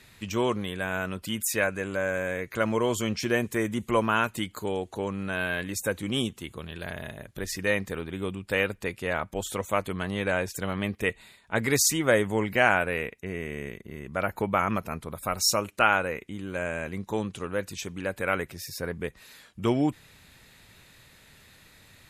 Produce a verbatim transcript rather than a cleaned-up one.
giorni la notizia del clamoroso incidente diplomatico con gli Stati Uniti, con il presidente Rodrigo Duterte, che ha apostrofato in maniera estremamente aggressiva e volgare eh, Barack Obama, tanto da far saltare il, l'incontro, il vertice bilaterale che si sarebbe dovuto